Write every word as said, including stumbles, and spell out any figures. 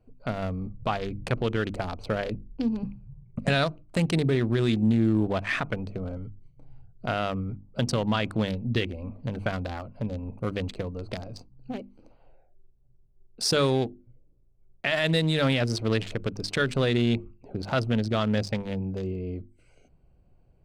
um, by a couple of dirty cops, right? Mm-hmm. And I don't think anybody really knew what happened to him um, until Mike went digging and found out, and then Revenge killed those guys. Right. So, and then, you know, he has this relationship with this church lady whose husband has gone missing in the